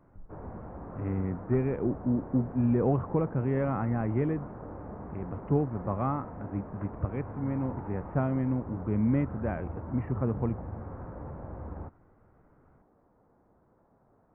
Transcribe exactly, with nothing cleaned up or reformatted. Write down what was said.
דרך, הוא, הוא, הוא לאורך כל הקריירה היה הילד, בטוב וברע, זה, זה התפרץ ממנו, זה יצא ממנו, הוא באמת, אתה יודע, מישהו אחד יכול לקרוא.